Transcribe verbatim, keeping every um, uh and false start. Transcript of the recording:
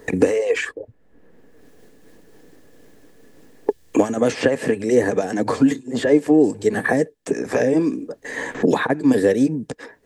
بحبهاش. وانا بس شايف رجليها بقى، انا كل اللي شايفه جناحات، فاهم؟ وحجم غريب.